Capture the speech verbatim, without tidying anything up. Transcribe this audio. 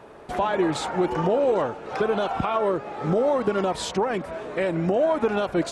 Fighters with more than enough power, more than enough strength, and more than enough experience.